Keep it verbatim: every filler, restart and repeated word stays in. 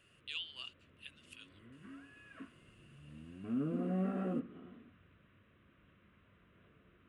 Ill luck in the film.